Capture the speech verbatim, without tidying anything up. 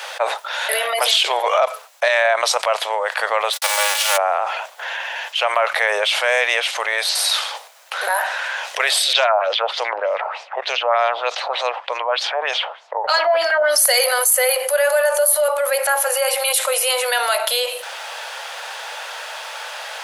Mas, o, a, é, mas a parte boa é que agora também já, já marquei as férias, por isso. Não. Por isso já, já estou melhor. E tu já, já te sabes quando vais de férias? Ou... Olha, ainda não sei, não sei. Por agora estou só a aproveitar a fazer as minhas coisinhas mesmo aqui.